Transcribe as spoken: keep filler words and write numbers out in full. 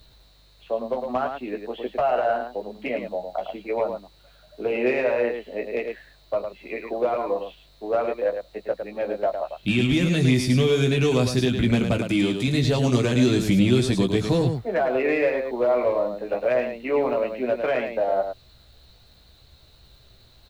son dos más y después se para por un tiempo, así que bueno, la idea es, es, es jugarlos, jugar esta primera etapa. Y el viernes diecinueve de enero va a ser el primer partido. ¿Tiene ya un horario definido ese cotejo? Mira, la idea es jugarlo entre las veintiuna, veintiuna treinta.